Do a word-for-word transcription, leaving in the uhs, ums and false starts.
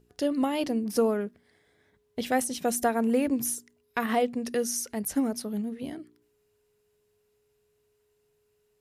meiden soll. Ich weiß nicht, was daran lebenserhaltend ist, ein Zimmer zu renovieren.